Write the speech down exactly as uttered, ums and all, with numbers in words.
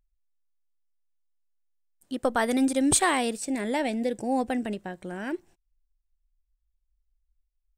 இப்போ பதினஞ்சு நிமிஷம் ஆயிடுச்சு, நல்லா வெந்திருக்கும். ஓப்பன் பண்ணி பார்க்கலாம்.